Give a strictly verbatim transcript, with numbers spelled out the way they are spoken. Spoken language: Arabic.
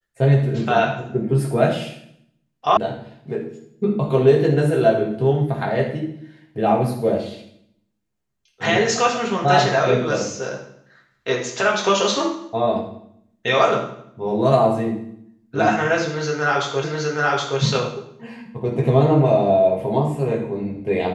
ثانية انت ف بتقول سكواش؟ اه ده من أقلية الناس اللي قابلتهم في حياتي بيلعبوا سكواش. هي أنا السكواش مش منتشر بعشق قوي كرة قدم. بس. انت بتلعب سكواش اصلا؟ اه يا ولا. والله العظيم. لا احنا لازم ننزل نلعب سكواش، ننزل نلعب سكواش سوا. وكنت كمان لما في مصر كنت يعني